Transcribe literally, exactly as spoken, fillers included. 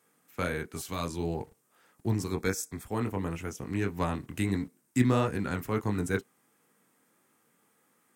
Weil das war so, unsere besten Freunde von meiner Schwester und mir waren, gingen immer in einem vollkommenen Selbst